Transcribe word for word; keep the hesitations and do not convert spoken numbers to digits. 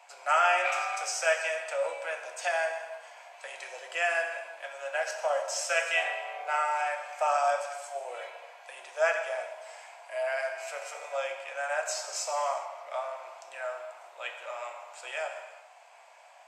The nine to second to open, the ten, then you do that again, and then the next part, second, nine, five, four, then you do that again, and for, for, like, and then that's the song, um, you know, like, um, so yeah.